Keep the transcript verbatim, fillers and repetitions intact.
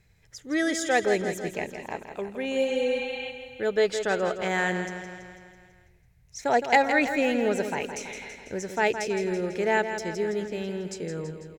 I was really struggling this weekend. I have a real, real big struggle, and it felt like everything was a fight. It was a fight to get up, to do anything, to